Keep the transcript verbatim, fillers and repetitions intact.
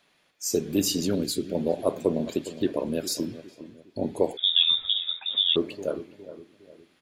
Cette décision est cependant âprement critiquée par Mercy, encore l'hôpital.